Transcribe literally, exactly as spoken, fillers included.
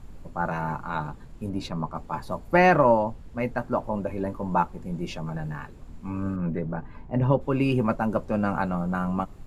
para uh, hindi siya makapasok. Pero may tatlo akong dahilan kung bakit hindi siya mananalo. Mm, 'di ba? And hopefully matanggap 'to ng ano ng